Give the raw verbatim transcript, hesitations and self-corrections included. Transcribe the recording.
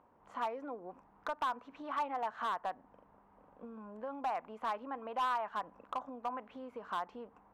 ไซส์หนูก็ตามที่พี่ให้นั่นแหละค่ะแต่เรื่องแบบดีไซน์ที่มันไม่ได้อะค่ะก็คงต้องเป็นพี่สิคะที่